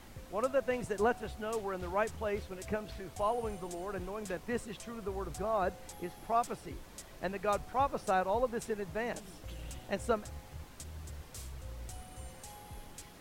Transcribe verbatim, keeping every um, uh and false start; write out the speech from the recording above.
One of the things that lets us know we're in the right place when it comes to following the Lord and knowing that this is truly the Word of God is prophecy. And that God prophesied all of this in advance. And some